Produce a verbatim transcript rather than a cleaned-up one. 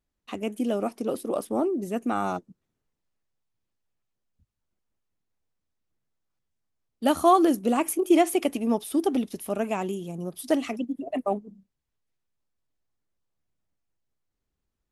الحاجات دي لو رحتي الاقصر واسوان بالذات مع. لا خالص، بالعكس انتي نفسك هتبقي مبسوطه باللي بتتفرجي عليه، يعني مبسوطه ان الحاجات دي فعلا موجوده.